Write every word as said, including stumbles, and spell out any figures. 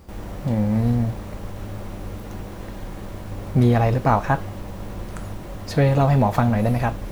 อืมมีอะไรหรือเปล่าครับช่วยเล่าให้หมอฟังหน่อยได้ไหมครับ